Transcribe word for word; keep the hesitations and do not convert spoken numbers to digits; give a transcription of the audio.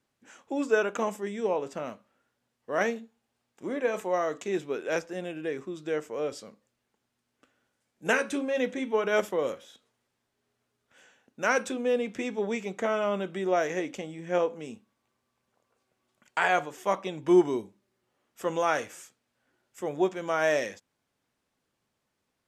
Who's there to comfort you all the time? Right? We're there for our kids, but at the end of the day, who's there for us? Not too many people are there for us. Not too many people we can count on to be like, hey, can you help me? I have a fucking boo-boo from life, from whooping my ass.